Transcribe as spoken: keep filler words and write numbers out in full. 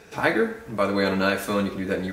Tiger, and by the way, on an iPhone, you can do that in